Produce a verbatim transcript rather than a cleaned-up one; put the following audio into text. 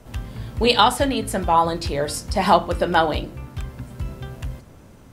We also need some volunteers to help with the mowing.